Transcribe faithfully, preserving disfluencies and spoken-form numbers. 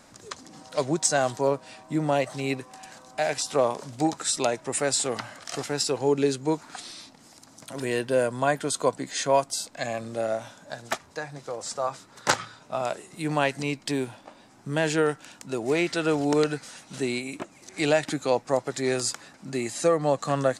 a wood sample, you might need extra books like Professor Professor Hoadley's book with uh, microscopic shots and uh, and technical stuff. Uh, you might need to measure the weight of the wood, the electrical properties, the thermal conduct